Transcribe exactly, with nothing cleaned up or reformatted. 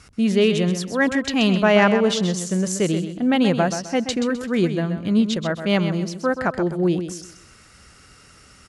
These agents were entertained by abolitionists in the city, and many of us had two or three of them in each of our families for a couple of weeks.